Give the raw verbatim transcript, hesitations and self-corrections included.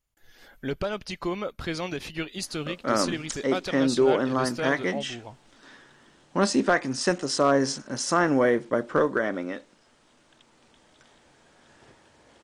Le Panopticon présente des figures historiques de um, célébrités internationales et de stars de Hambourg. I want to see if I can synthesize a sine wave by programming it.